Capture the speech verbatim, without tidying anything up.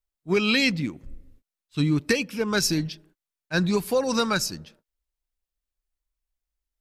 will lead you. So you take the message and you follow the message.